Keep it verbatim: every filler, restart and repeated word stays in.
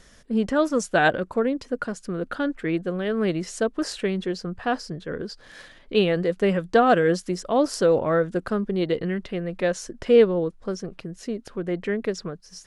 He tells us that, according to the custom of the country, the landladies sup with strangers and passengers, and, if they have daughters, these also are of the company to entertain the guests at table with pleasant conceits, where they drink as much as